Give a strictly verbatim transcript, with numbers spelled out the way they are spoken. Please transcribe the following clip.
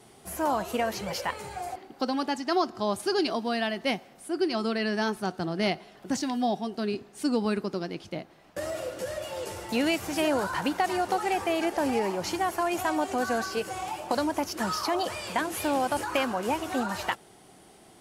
そう披露しました。子どもたちでもこうすぐに覚えられてすぐに踊れるダンスだったので、私ももう本当にすぐ覚えることができて。 ユーエスジェー をたびたび訪れているという吉田沙保里さんも登場し、子どもたちと一緒にダンスを踊って盛り上げていました。